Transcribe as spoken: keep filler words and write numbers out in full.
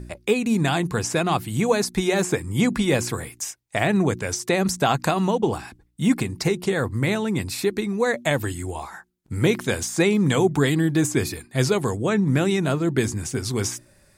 eighty-nine percent off U S P S and U P S rates. And with the Stamps dot com mobile app, you can take care of mailing and shipping wherever you are. Make the same no-brainer decision as over one million other businesses with